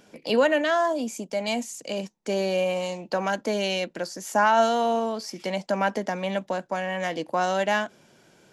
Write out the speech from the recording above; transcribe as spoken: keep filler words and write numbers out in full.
Y bueno, nada, y si tenés este tomate procesado, si tenés tomate también lo podés poner en la licuadora